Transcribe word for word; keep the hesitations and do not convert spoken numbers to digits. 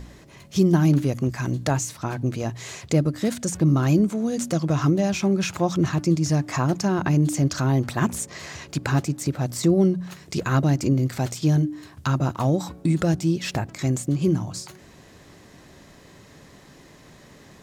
hineinwirken kann, das fragen wir. Der Begriff des Gemeinwohls, darüber haben wir ja schon gesprochen, hat in dieser Charta einen zentralen Platz. Die Partizipation, die Arbeit in den Quartieren, aber auch über die Stadtgrenzen hinaus.